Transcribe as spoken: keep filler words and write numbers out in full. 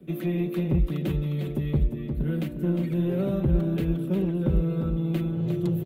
فيك